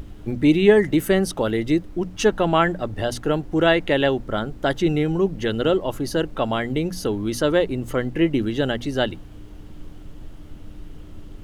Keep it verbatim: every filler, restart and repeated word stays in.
Imperial defence कॉलेजींत उच्च command अभ्यासक्रम पुराय केल्या उपरांत ताची नेमणूक जनरल ऑफिसर कमांडिंग सव्वीसव्या इन्फंट्री डिव्हिजनाची जाली.